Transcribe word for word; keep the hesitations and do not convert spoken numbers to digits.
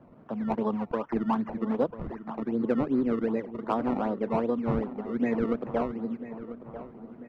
തമിഴ്നാട് വന്നപ്പോൾ തീരുമാനിച്ചിരിക്കുന്നത് അതുകൊണ്ട് തന്നെ ഈ മേഖലയിലെ പ്രധാന ഗതാഗതം ഈ മേഖലയിലെ